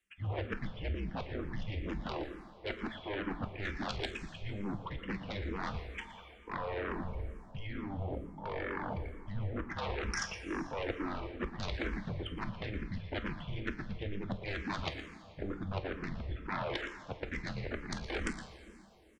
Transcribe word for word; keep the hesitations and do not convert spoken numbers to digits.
You have to continue to every single day. Every side of the day, you have to continue quickly forward. Uh, you, uh, you were challenged by the, the process that was maintained to be seventeen at the beginning of the pandemic, and with another thing to describe at the beginning of the pandemic.